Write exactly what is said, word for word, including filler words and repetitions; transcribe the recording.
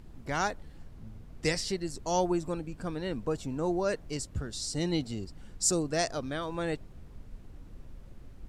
got, that shit is always going to be coming in. But you know what? It's percentages. So that amount of money